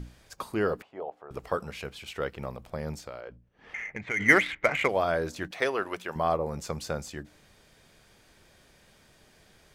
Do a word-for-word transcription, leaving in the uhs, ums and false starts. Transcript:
It's clear appeal for the partnerships you're striking on the plan side. And so you're specialized, you're tailored with your model in some sense. You're